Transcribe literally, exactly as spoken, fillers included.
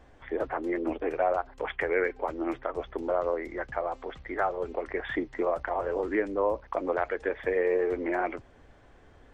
también nos degrada, pues que bebe cuando no está acostumbrado y acaba pues tirado en cualquier sitio, acaba devolviendo, cuando le apetece mear